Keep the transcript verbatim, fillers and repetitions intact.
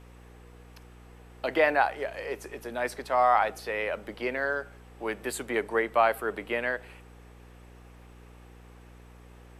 Again, uh, yeah, it's, it's a nice guitar. I'd say a beginner would, this would be a great buy for a beginner.